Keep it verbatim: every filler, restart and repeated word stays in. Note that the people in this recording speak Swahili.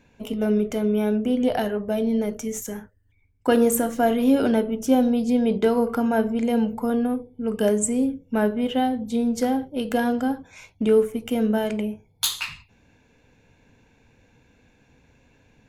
kilomita mia mbili arobaini na tisa. Kwenye safari hii unapitia miji midogo kama vile Mkono, Lugazi, Mavira, Jinja, Iganga ndio ufike mbali.